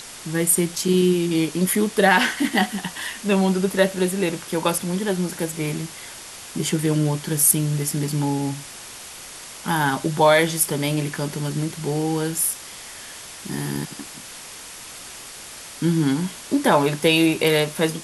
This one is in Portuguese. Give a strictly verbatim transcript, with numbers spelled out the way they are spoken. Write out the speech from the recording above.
vai ser te infiltrar no mundo do trap brasileiro, porque eu gosto muito das músicas dele. Deixa eu ver um outro assim, desse mesmo. Ah, o Borges também, ele canta umas muito boas. Ah, uhum. Então, ele tem. Ele faz